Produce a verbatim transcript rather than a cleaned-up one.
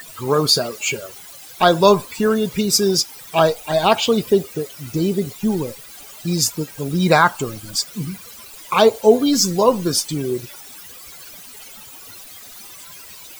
gross-out show. I love period pieces. I, I actually think that David Hewlett, he's the, the lead actor in this. Mm-hmm. I always love this dude.